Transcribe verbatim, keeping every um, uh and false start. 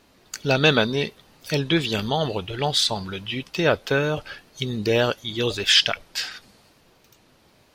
La même année, elle devient membre de l'ensemble du Theater in der Josefstadt.